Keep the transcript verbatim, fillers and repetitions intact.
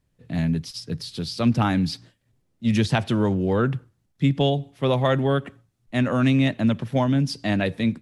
And it's it's just sometimes you just have to reward people for the hard work and earning it and the performance. And I think